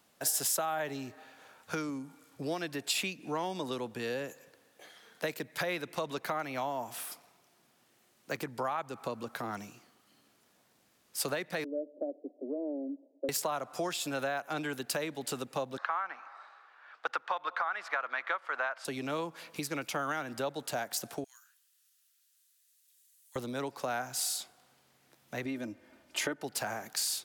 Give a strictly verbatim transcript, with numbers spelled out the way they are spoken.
a society who wanted to cheat Rome a little bit, they could pay the publicani off. They could bribe the publicani. So they pay less taxes to Rome. They slide a portion of that under the table to the publicani. But the publicani's got to make up for that. So you know he's going to turn around and double tax the poor or the middle class, maybe even triple tax.